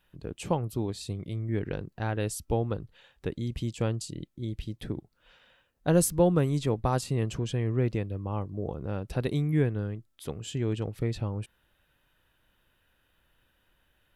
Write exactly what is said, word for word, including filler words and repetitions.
的创作型音乐人 Alice Bowman 的 E P 专辑 E P 二。 Alice Bowman 一九八七年出生于瑞典的马尔默，那他的音乐呢总是有一种非常